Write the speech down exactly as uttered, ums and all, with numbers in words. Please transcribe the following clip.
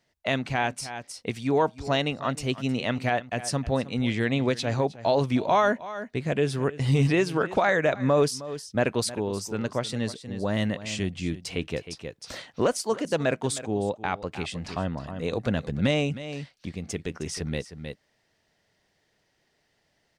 MCAT. If you're planning on taking the MCAT at some point in your journey, which I hope all of you are, because it is, re- it is required at most medical schools, then the question is, when should you take it? Let's look at the medical school application timeline. They open up in May. You can typically submit